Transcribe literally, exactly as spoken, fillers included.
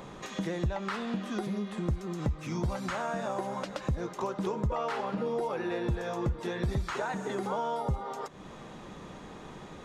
Girl, I'm into you. You and I are one. Eko to ba wonu olele o jele jade mo.